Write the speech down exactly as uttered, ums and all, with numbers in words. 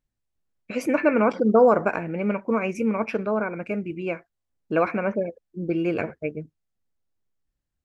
بحيث ان احنا ما نقعدش ندور بقى، من ما نكونوا عايزين ما نقعدش ندور على مكان بيبيع، لو احنا مثلا بالليل او حاجه.